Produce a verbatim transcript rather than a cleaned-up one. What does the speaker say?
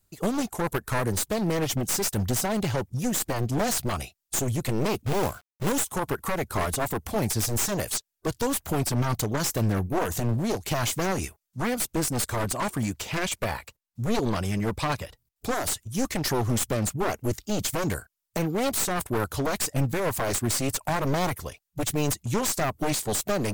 the only corporate card and spend management system designed to help you spend less money so you can make more. Most corporate credit cards offer points as incentives, but those points amount to less than their worth in real cash value. Ramps business cards offer you cash back, real money in your pocket. Plus, you control who spends what with each vendor. And Ramps software collects and verifies receipts automatically, which means you'll stop wasteful spending